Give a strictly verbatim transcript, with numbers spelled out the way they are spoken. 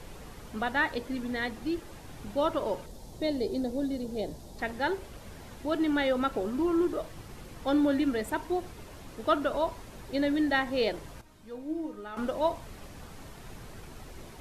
mbaɗa e tribunal ɗi goto o pelle ina holliri hen caggal woni mayo makko luluɗo on mo limre sappo goɗɗo o ina winda hen yo wuur lamɗo o